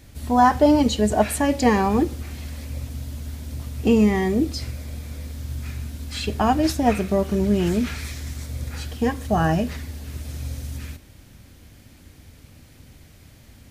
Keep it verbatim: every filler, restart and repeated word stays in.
flapping and she was upside down, and she obviously has a broken wing. She can't fly.